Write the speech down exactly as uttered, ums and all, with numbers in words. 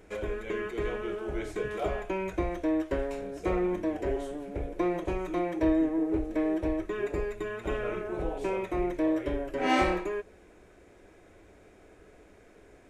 On a eu l'occasion de trouver cette là. Ça a une grosse